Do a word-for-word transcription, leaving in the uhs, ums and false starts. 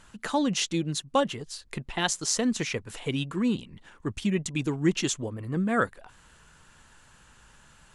college students' budgets could pass the censorship of Hetty Green, reputed to be the richest woman in America.